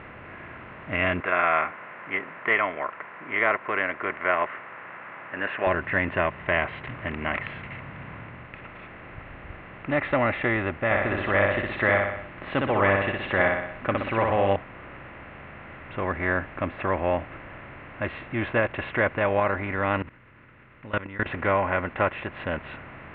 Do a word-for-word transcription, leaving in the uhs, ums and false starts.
and uh, you, they don't work. You got to put in a good valve, and this water drains out fast and nice. Next, I want to show you the back of this ratchet strap. Simple ratchet strap. Comes through a hole. It's over here. Comes through a hole. I used that to strap that water heater on eleven years ago. Haven't touched it since.